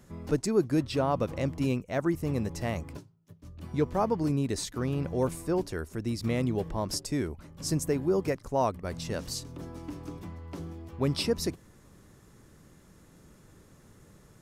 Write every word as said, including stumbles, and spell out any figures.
but do a good job of emptying everything in the tank. You'll probably need a screen or filter for these manual pumps too, since they will get clogged by chips. When chips